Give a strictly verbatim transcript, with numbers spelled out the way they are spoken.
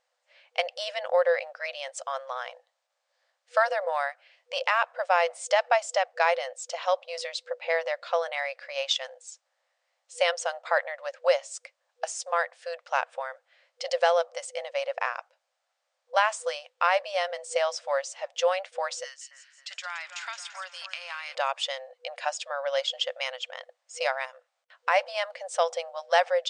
and even order ingredients online. Furthermore, the app provides step-by-step guidance to help users prepare their culinary creations. Samsung partnered with Whisk, a smart food platform, to develop this innovative app. Lastly, I B M and Salesforce have joined forces to drive trustworthy A I adoption in customer relationship management, C R M. I B M Consulting will leverage